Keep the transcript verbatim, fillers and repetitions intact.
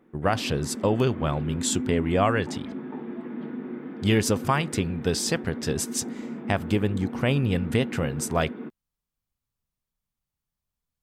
Russia's overwhelming superiority. Years of fighting the separatists have given Ukrainian veterans like